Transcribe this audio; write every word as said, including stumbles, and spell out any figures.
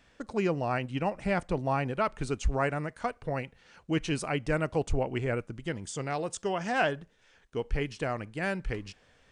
perfectly aligned. You don't have to line it up because it's right on the cut point, which is identical to what we had at the beginning. So now let's go ahead, go page down again, page